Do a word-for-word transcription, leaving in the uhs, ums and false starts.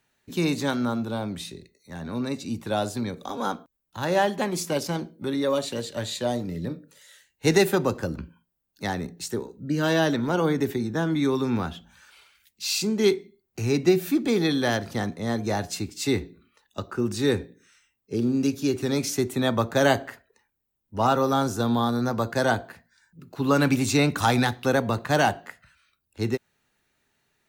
Ki heyecanlandıran bir şey. Yani ona hiç itirazım yok. Ama hayalden istersen böyle yavaş yavaş aşağı inelim. Hedefe bakalım. Yani işte bir hayalim var, o hedefe giden bir yolum var. Şimdi hedefi belirlerken eğer gerçekçi, akılcı, elindeki yetenek setine bakarak, var olan zamanına bakarak, kullanabileceğin kaynaklara bakarak hedef